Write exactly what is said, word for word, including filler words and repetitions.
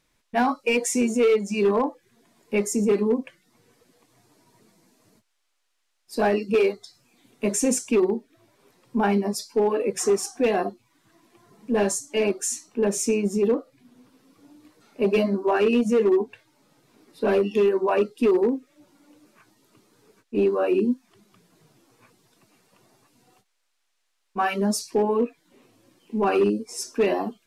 Now x is a zero, x is a root. So I'll get x cube minus four x square plus x plus c is zero. Again y is a root. So I'll do y cube py minus four y square